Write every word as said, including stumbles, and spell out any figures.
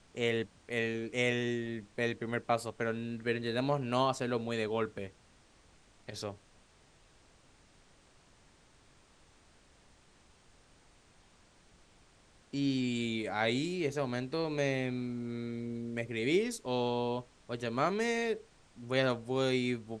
el, el, el, el primer paso, pero, pero intentemos no hacerlo muy de golpe. Eso. Y ahí, ese momento, me, me escribís o, o llamame, voy a, voy,